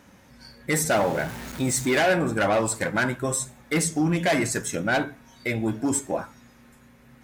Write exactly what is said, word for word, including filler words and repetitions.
Esta obra, inspirada en los grabados germánicos, es única y excepcional en Guipúzcoa.